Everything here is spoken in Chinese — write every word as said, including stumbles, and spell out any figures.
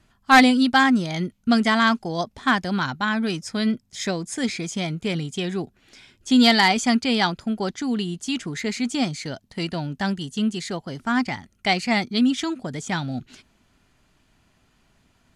二零一八年，孟加拉国帕德玛巴瑞村首次实现电力接入。近年来，像这样通过助力基础设施建设，推动当地经济社会发展，改善人民生活的项目